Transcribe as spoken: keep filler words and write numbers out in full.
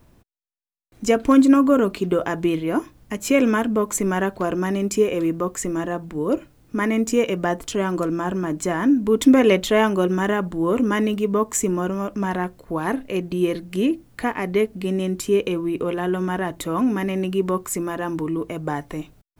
Japuonj nogoro kido abiriyo, achiel mar boksi marakwar manentie e wi boksi marabuor, manentie e bath triangle mar majan, but mbele triangle marabuor manigi boksi moro marakwar e diergi ka adek gi nentie e wi olalo maratong' manenigi boksi marambulu e bathe.